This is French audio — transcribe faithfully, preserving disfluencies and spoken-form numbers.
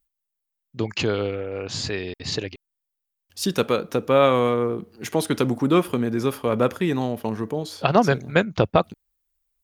Donc heu, c'est c'est la ga Si, tu as pas tu as pas, heu, je pense que tu as beaucoup d'offres, mais des offres à bas prix, non? Enfin, je pense, Ah non, c'est même même tu as pas